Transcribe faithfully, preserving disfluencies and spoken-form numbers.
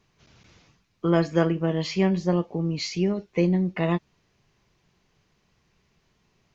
Les deliberacions de la Comissió tenen caràcter